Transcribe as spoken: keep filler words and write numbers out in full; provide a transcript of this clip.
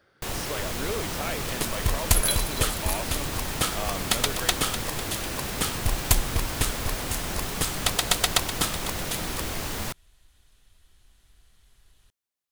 It's like really tight, and like Carlton S is like awesome. Um, another great.